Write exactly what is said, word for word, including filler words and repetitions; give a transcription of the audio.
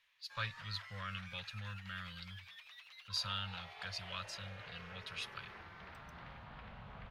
Speight was born in Baltimore, Maryland, the son of Gussie Watson and Walter Speight.